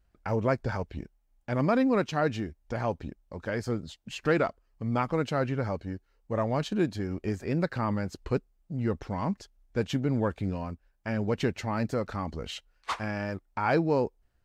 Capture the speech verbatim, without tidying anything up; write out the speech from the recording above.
I would like to help you. And I'm not even going to charge you to help you, okay? So straight up, I'm not going to charge you to help you. What I want you to do is in the comments, put your prompt that you've been working on and what you're trying to accomplish. And I will